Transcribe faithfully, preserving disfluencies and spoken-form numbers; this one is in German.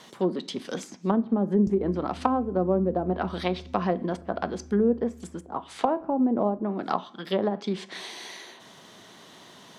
positiv ist. Manchmal sind wir in so einer Phase, da wollen wir damit auch recht behalten, dass gerade alles blöd ist. Das ist auch vollkommen in Ordnung und auch relativ